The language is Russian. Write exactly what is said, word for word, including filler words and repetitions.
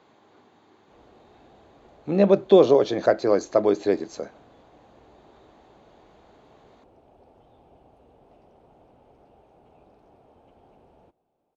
Мне бы тоже очень хотелось с тобой встретиться.